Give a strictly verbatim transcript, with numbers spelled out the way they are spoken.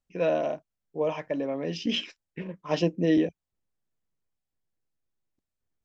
كده واروح اكلمها، ماشي؟ وحشتني هي.